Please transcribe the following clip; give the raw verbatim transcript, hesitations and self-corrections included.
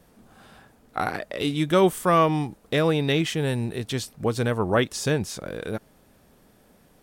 I, you go from Alien Nation, and it just wasn't ever right since. I,